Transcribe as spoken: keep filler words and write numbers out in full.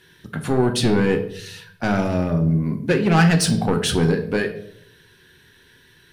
looking forward to it. Um, but, you know, I had some quirks with it, but